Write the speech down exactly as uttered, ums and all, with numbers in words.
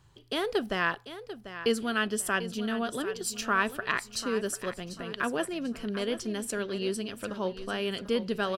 End of that end of that is when I decided, you know what, let me just try for act two this flipping thing. I wasn't even committed to necessarily using it for the whole play, and it did develop